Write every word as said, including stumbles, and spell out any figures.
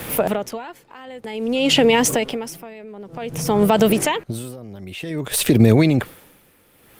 Wrocław, ale najmniejsze miasto, jakie ma swoje Monopoly, to są Wadowice. Zuzanna Misiejuk z firmy Winning